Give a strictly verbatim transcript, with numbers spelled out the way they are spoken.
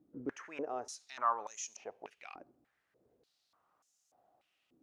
between us and our relationship with God.